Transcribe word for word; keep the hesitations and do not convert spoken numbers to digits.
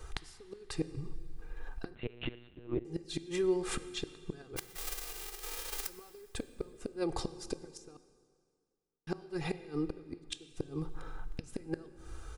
to salute him, and he in his usual frigid manner. The mother took both of them close to herself, held a hand of each of them as they knelt